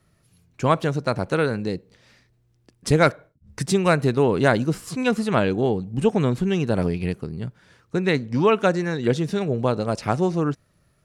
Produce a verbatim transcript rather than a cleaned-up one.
종합지명 썼다 다 떨어졌는데 제가 그 친구한테도 야 이거 신경 쓰지 말고 무조건 넌 수능이다라고 얘기를 했거든요. 근데 유월까지는 열심히 수능 공부하다가 자소서를